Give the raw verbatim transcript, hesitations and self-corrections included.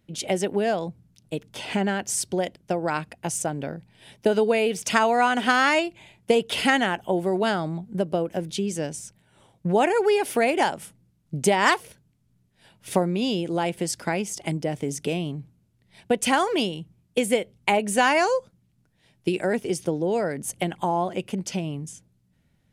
as it will, it cannot split the rock asunder. Though the waves tower on high, they cannot overwhelm the boat of Jesus. What are we afraid of? Death? For me, life is Christ and death is gain. But tell me, is it exile? The earth is the Lord's and all it contains.